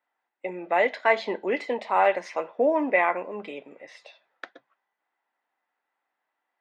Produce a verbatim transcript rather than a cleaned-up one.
im waldreichen Ultental, das von hohen Bergen umgeben ist.